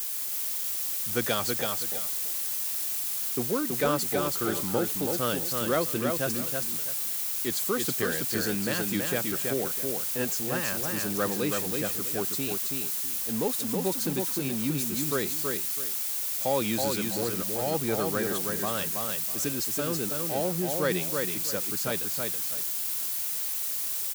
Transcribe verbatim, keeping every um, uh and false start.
The gospel. The gospel. The word the gospel, gospel occurs multiple, multiple times throughout the New Testament. Testament. Its first its appearance, appearance is in Matthew, is in Matthew chapter four, and its last, last is in Revelation, Revelation chapter fourteen. And most of the books in between use this phrase. Paul uses Paul it uses more than more all the other all writers combined, as it is found in all his writings except for Titus.